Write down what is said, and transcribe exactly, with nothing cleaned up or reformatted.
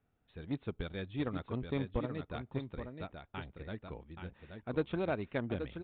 Servizio per reagire a una contemporaneità costretta anche dal Covid ad accelerare i cambiamenti